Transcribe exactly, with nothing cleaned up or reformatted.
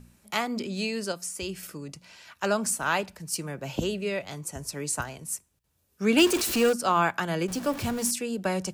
and use of safe food, alongside consumer behavior and sensory science. Related fields are analytical chemistry, biotechnology,